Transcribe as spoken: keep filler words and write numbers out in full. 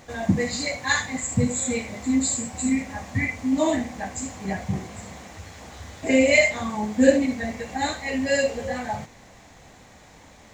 P G A S P C est une structure à but non lucratif et apolitique. Créée en deux mille vingt et un, elle œuvre dans la